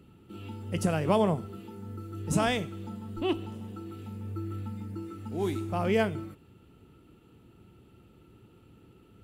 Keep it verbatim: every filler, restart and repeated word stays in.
Échala ahí, vámonos. Esa es. Uy. Fabián.